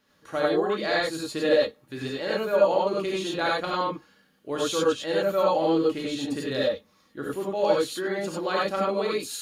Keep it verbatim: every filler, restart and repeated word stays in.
priority access today. Visit N F L on location dot com or search N F L on location today. Your football experience of a lifetime awaits.